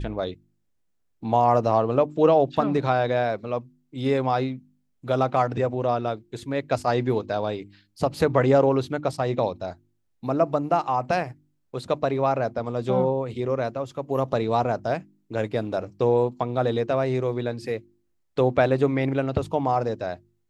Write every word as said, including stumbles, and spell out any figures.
भाई, मार धाड़, मतलब पूरा अच्छा। ओपन दिखाया गया है, मतलब ये भाई गला काट दिया पूरा अलग। इसमें एक कसाई भी होता है भाई, सबसे बढ़िया रोल उसमें कसाई का होता है। मतलब बंदा आता है, उसका परिवार रहता है, मतलब हाँ जो हीरो रहता है उसका पूरा परिवार रहता है घर के अंदर, तो पंगा ले लेता है भाई हीरो विलन से। तो पहले जो मेन विलन होता है उसको मार देता है,